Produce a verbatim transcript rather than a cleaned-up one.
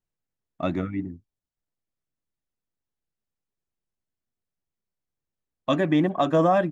Aga öyle. Aga benim agalar